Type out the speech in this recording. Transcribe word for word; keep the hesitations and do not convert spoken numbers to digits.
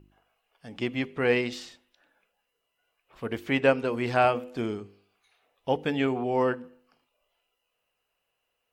and give you praise for the freedom that we have to open your word